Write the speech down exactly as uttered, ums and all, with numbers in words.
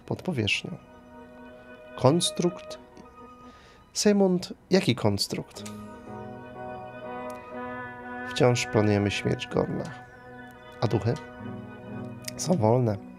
pod powierzchnią. Konstrukt. Sejmund, jaki konstrukt? Wciąż planujemy śmierć Gorna. A duchy? Są wolne.